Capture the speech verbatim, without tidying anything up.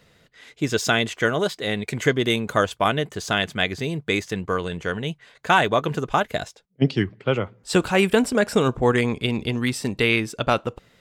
He's a science journalist and contributing correspondent to Science Magazine based in Berlin, Germany. Kai, welcome to the podcast. Thank you. Pleasure. So Kai, you've done some excellent reporting in, in recent days about the